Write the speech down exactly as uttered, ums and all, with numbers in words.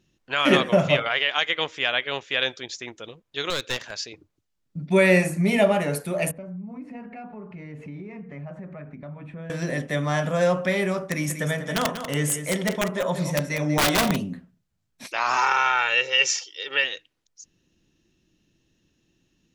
No, no, confío. Hay que, hay que confiar, hay que confiar en tu instinto, ¿no? Yo creo que Texas, sí. Pues mira, Mario, tú estás muy cerca porque sí, en Texas se practica mucho el, el tema del rodeo, pero tristemente no. Es el deporte oficial de Wyoming. Ah, es... me-